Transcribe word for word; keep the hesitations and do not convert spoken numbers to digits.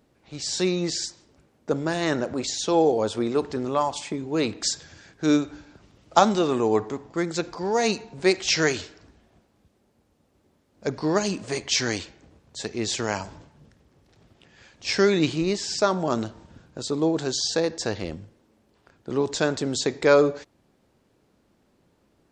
He sees the man that we saw as we looked in the last few weeks, who, under the Lord, brings a great victory. A great victory to Israel. Truly, he is someone, as the Lord has said to him. The Lord turned to him and said, "Go